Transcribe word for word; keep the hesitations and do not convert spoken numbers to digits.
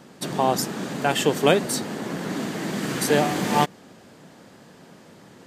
past the actual float. So um,